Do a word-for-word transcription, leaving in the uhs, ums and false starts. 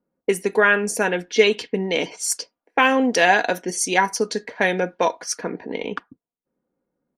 is the grandson of Jacob Nist, founder of the Seattle-Tacoma Box Company.